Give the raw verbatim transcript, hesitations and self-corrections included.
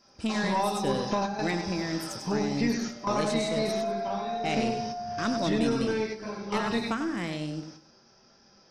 parents to grandparents to friends, relationships. Hey, I'm going to make me. And I find